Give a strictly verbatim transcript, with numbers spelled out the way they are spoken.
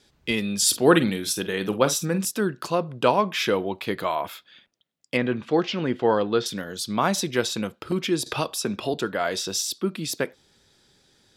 In sporting news today, the Westminster Club Dog Show will kick off. And unfortunately for our listeners, my suggestion of Pooch's Pups and Poltergeist, a spooky spec...